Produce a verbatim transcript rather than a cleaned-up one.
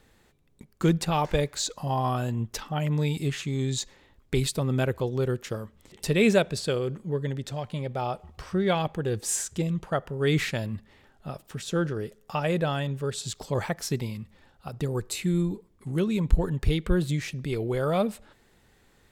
good topics on timely issues based on the medical literature. Today's episode, we're going to be talking about preoperative skin preparation uh, for surgery, iodine versus chlorhexidine. Uh, there were two really important papers you should be aware of.